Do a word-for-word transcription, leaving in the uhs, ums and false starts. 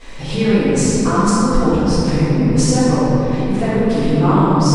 Hearing this, ask the portals of whom there were several, if they would give you alms.